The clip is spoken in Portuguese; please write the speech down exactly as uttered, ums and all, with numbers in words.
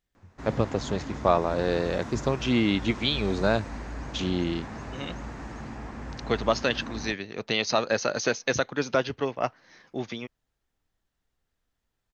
É plantações que fala, é a questão de, de vinhos, né? De. Uhum. Curto bastante, inclusive. Eu tenho essa, essa, essa, essa curiosidade de provar o vinho.